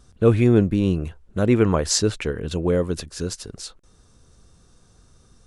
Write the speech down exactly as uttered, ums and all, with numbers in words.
No human being, not even my sister, is aware of its existence.